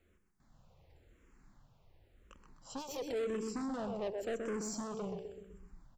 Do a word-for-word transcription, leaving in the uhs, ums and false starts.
Физика или химия, двадцатая серия.